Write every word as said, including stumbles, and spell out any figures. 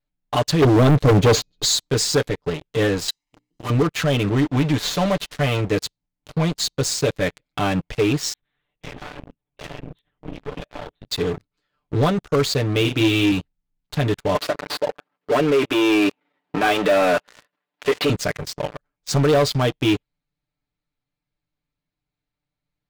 I'll tell you one thing just specifically is when we're training, we, we do so much training that's point specific on pace and, and when you go to altitude. One person may be ten to twelve seconds slower. One may be nine to fifteen seconds slower. Somebody else might be